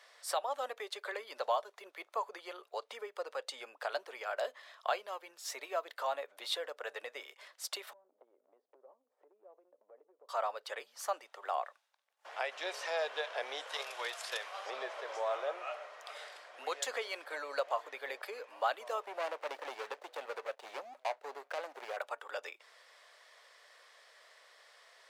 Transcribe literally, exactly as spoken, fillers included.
சமாதான பேச்சுக்களை இந்த மாதத்தின் பிற்பகுதியில் ஒத்திவைப்பது பற்றியும் கலந்துரையாட ஐநாவின் சிரியாவிற்கான விசேட பிரதிநிதி ஸ்டீஃபான் சிரியாவின் வெளிவிவகார அமைச்சரை சந்தித்துள்ளார். I just had a meeting with Minister Mualem. முற்றுகையின் கீழ் உள்ள பகுதிகளுக்கு மனிதாபிமான பணிகளை எடுத்துச் செல்வது பற்றியும் அப்போது கலந்துரையாடப்பட்டுள்ளது.